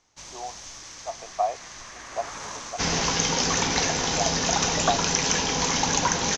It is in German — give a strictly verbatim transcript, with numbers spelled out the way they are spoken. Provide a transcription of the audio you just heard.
nach dem Ball.